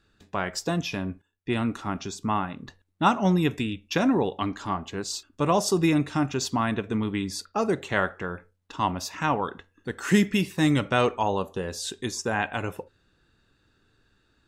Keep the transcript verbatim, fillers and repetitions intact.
by extension, the unconscious mind. Not only of the general unconscious, but also the unconscious mind of the movie's other character, Thomas Howard. The creepy thing about all of this is that out of